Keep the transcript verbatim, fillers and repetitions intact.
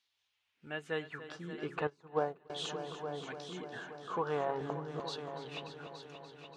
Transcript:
Masayuki et Kazuo Tsuzuki, coréenne, se modifient.